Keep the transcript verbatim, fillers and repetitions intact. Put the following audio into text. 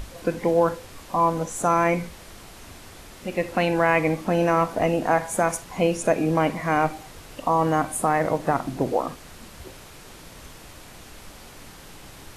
the door on the side. Take a clean rag and clean off any excess paste that you might have on that side of that door.